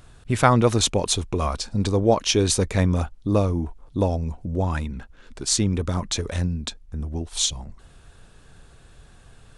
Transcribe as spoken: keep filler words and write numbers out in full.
He found other spots of blood, and to the watchers there came a low, long whine that seemed about to end in the wolf song.